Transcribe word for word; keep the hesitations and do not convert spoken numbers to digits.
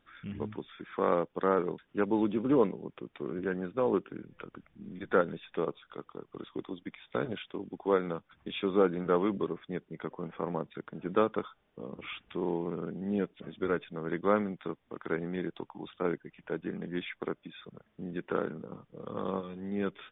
mm-hmm. вопрос ФИФА, правил. Я был удивлен, вот это, я не знал этой так, детальной ситуации, какая происходит в Узбекистане, что буквально еще за день до выборов нет никакой информации о кандидатах, что нет избирательного регламента, по крайней мере, только в уставе какие-то отдельные вещи прописаны, не детально. Нет